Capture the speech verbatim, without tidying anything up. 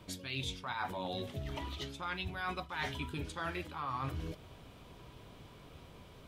Space travel. Turning round the back, you can turn it on.